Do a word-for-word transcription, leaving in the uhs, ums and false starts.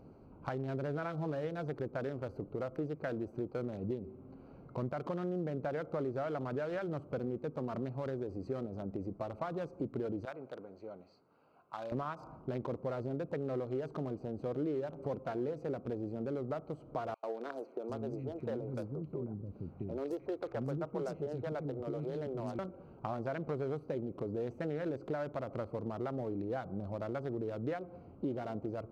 Jaime Andrés Naranjo Medina, secretario de Infraestructura Física del Distrito de Medellín. Contar con un inventario actualizado de la malla vial nos permite tomar mejores decisiones, anticipar fallas y priorizar intervenciones. Además, la incorporación de tecnologías como el sensor LIDAR fortalece la precisión de los datos para una gestión más eficiente de la infraestructura. En un distrito que apuesta por la ciencia, la tecnología y la innovación, avanzar en procesos técnicos de este nivel es clave para transformar la movilidad, mejorar la seguridad vial y garantizar